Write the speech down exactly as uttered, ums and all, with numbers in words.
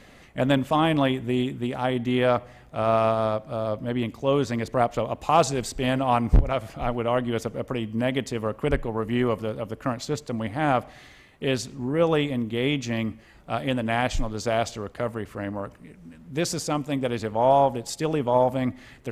And then finally, the, the idea, uh, uh, maybe in closing, is perhaps a, a positive spin on what I've, I would argue is a, a pretty negative or critical review of the, of the current system we have, is really engaging uh, in the National Disaster Recovery Framework. This is something that has evolved. It's still evolving. There's